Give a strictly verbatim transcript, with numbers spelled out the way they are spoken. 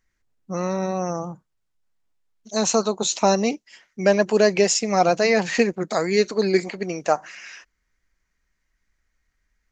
हम्म। ऐसा तो कुछ था नहीं। मैंने पूरा गेस ही मारा था यार। फिर बताओ, ये तो कोई लिंक भी नहीं था।